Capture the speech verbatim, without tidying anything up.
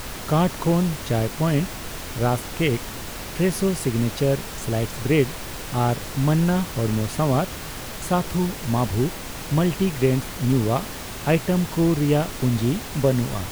ᱠᱟᱨᱴ ᱠᱷᱚᱱ ᱪᱟᱭ point rusk cake, Fresho signature sliced bread ᱟᱨ ᱢᱟᱱᱱᱟ ᱦᱚᱲᱢᱚ ᱥᱟᱶᱟᱨ ᱥᱟᱛᱷᱩ ᱢᱟᱵᱷᱩ ᱢᱟᱞᱴᱤᱜᱨᱮᱱ ᱧᱩᱭᱟᱜ ᱟᱭᱴᱮᱢ ᱠᱩ ᱨᱮᱭᱟᱜ ᱯᱩᱧᱡᱤ ᱵᱟᱹᱱᱩᱜᱼᱟ ᱾